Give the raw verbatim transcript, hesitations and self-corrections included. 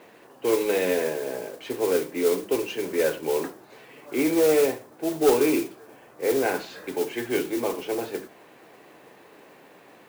των ε, ψηφοδελτίων, των συνδυασμών, είναι πού μπορεί ένας υποψήφιος δήμαρχος, ένας